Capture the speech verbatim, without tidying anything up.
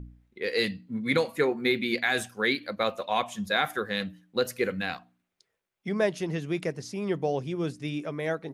it, we don't feel maybe as great about the options after him. Let's get him now. You mentioned his week at the Senior Bowl. He was the American